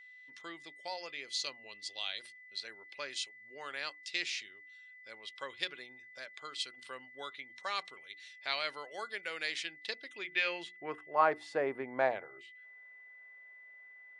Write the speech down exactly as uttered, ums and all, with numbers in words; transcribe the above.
improve the quality of someone's life as they replace worn-out tissue that was prohibiting that person from working properly. However, organ donation typically deals with life-saving matters.